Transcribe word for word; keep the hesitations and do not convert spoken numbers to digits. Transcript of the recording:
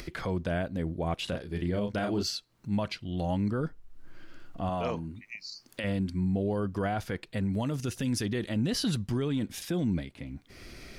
code that and they watch that video. That was much longer um, oh, and more graphic. And one of the things they did, and this is brilliant filmmaking,